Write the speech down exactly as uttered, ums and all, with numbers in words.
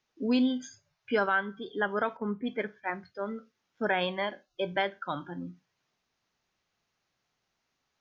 Wills più avanti lavorò con Peter Frampton, Foreigner e Bad Company.